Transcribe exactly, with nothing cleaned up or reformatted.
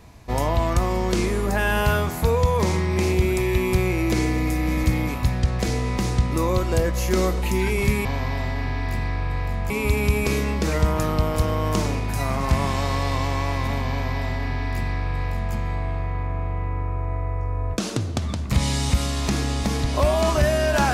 Want all you have for me, Lord, let your kingdom